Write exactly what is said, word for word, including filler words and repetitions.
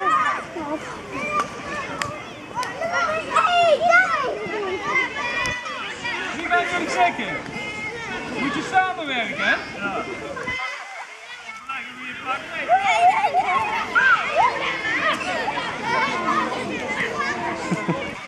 Wie ben je aan het checken? Moet je samenwerken, hè? Ja.